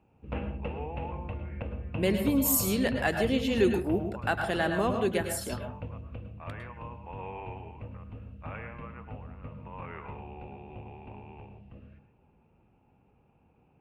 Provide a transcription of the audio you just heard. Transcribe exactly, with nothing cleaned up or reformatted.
Melvin Seal a dirigé le groupe après la mort de Garcia.